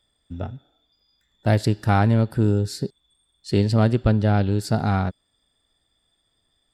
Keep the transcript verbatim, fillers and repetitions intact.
ไตรสิกขาเนี่ยก็คือศีลสมาธิปัญญาหรือสะอาด